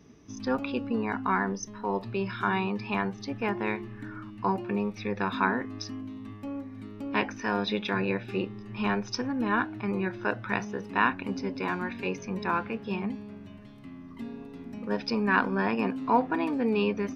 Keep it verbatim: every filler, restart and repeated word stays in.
Still keeping your arms pulled behind, hands together, opening through the heart. Exhale as you draw your feet, hands to the mat, and your foot presses back into downward facing dog again. Lifting that leg and opening the knee this